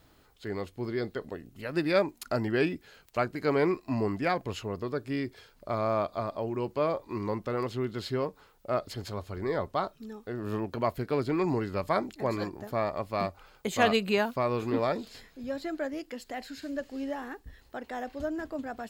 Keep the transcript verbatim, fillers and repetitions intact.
O sigui, no es podrien... Ja diria a nivell pràcticament mundial, però sobretot aquí a, a Europa no entenem la civilització uh, sense la farina i el pa. No. És el que va fer que la gent no es morís de fam quan fa, fa, Això fa, dic jo. fa dos mil anys. Jo sempre dic que els terços s'han de cuidar perquè ara poden anar a comprar pa